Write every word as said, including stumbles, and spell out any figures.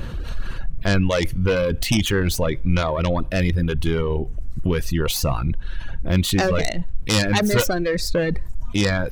And like the teacher's like, no, I don't want anything to do with your son. And she's okay. like, yeah, I misunderstood. So, yeah,